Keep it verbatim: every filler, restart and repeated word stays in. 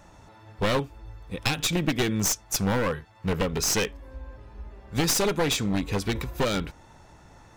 Well, it actually begins tomorrow, November sixth. This celebration week has been confirmed